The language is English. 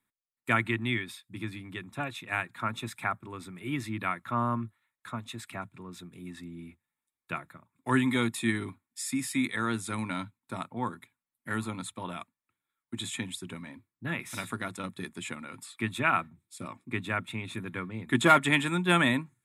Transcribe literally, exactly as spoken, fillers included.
Got good news, because you can get in touch at conscious capitalism a z dot com, conscious capitalism a z dot com. Or you can go to c c arizona dot org. Arizona spelled out. We just changed the domain. Nice. And I forgot to update the show notes. Good job. So good job changing the domain. Good job changing the domain.